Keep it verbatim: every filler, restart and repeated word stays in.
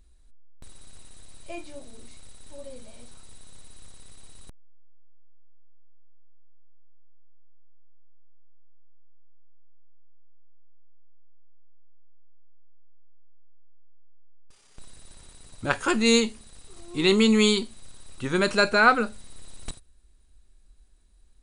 et du rouge pour les lèvres. Mercredi, il est minuit. Tu veux mettre la table ?